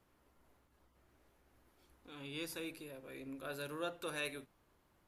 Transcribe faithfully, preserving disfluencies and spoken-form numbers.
हाँ, ये सही किया भाई, इनका ज़रूरत तो है क्योंकि